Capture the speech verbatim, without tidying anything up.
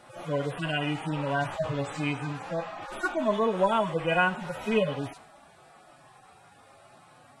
So this been our routine the last couple of seasons, but it took him a little while to get onto the field. He's